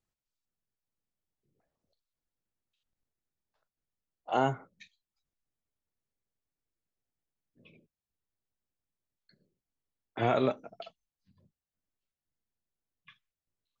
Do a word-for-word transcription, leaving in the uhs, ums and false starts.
Ah, ah, la-